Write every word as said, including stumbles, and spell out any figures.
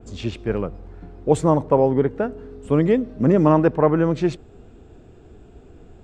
шешіп бере алады. Осыны анықтап алу керек та. Содан кейін міне мынандай проблеманы шешіп